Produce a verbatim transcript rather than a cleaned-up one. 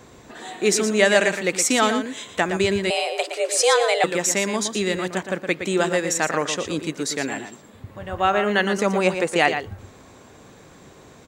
Es un día de reflexión, también de descripción de lo que hacemos y de nuestras perspectivas de desarrollo institucional. Bueno, va a haber un anuncio muy especial.